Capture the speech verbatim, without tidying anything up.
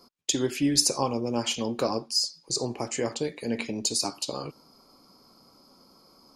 To refuse to honor the national gods was unpatriotic and akin to sabotage.